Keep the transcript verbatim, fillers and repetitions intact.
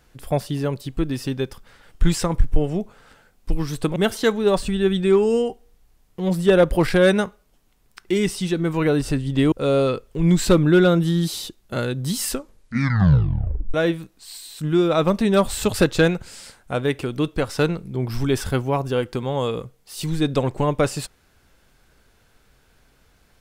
franciser un petit peu, d'essayer d'être plus simple pour vous. Pour justement, merci à vous d'avoir suivi la vidéo. On se dit à la prochaine. Et si jamais vous regardez cette vidéo, euh, nous sommes le lundi euh, dix. Live le, à vingt et une heures sur cette chaîne avec euh, d'autres personnes. Donc je vous laisserai voir directement euh, si vous êtes dans le coin, passez sur